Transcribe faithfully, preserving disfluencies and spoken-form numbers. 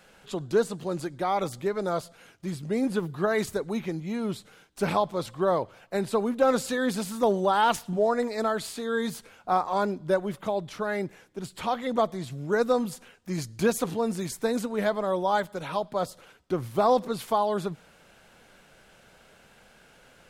disciplines that God has given us, these means of grace that we can use to help us grow. And so we've done a series. This is the last morning in our series uh, on that we've called Train, that is talking about these rhythms, these disciplines, these things that we have in our life that help us develop as followers of